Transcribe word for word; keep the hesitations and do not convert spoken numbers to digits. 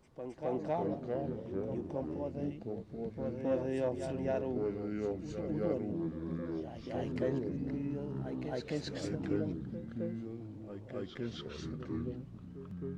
espancar, e o cão pode, pode auxiliar o dono. Há quem se que se tiram. Há quem se que se tiram.